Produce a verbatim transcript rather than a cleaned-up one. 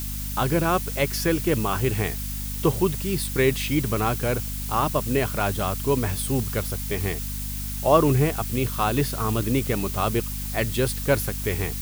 اگر آپ ایکسل کے ماہر ہیں تو خود کی اسپریڈ شیٹ بنا کر آپ اپنے اخراجات کو محسوب کر سکتے ہیں اور انہیں اپنی خالص آمدنی کے مطابق ایڈجسٹ کر سکتے ہیں۔